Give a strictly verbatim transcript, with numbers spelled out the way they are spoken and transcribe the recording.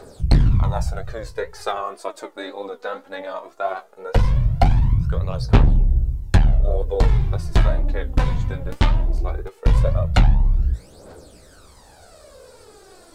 And that's an acoustic sound, so I took the, all the dampening out of that, and this, it's got a nice kind of audible. That's the same kit, just in different, slightly different setup.